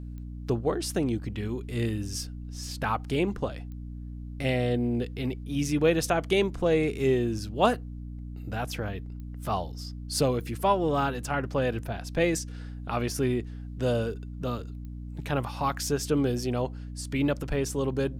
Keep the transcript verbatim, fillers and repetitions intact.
The worst thing you could do is stop gameplay. And an easy way to stop gameplay is what? That's right, fouls. So if you foul a lot, it's hard to play at a fast pace. Obviously, the the kind of hawk system is, you know, speeding up the pace a little bit,